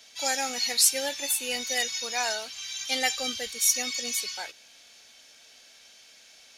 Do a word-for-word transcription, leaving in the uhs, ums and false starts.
Cuarón ejerció de presidente del jurado en la competición principal.